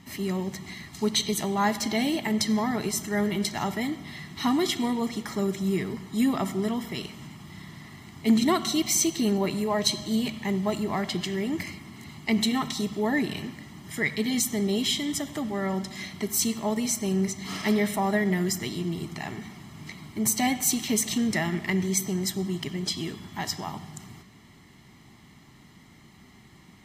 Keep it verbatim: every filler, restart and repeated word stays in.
field, which is alive today and tomorrow is thrown into the oven, how much more will he clothe you, you of little faith? And do not keep seeking what you are to eat and what you are to drink, and do not keep worrying, for it is the nations of the world that seek all these things, and your Father knows that you need them. Instead, seek his kingdom, and these things will be given to you as well.